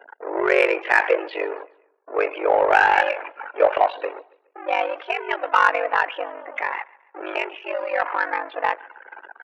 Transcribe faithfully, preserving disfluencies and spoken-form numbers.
really tap into with your uh, your philosophy. Yeah, you can't heal the body without healing the gut. You can't heal your hormones without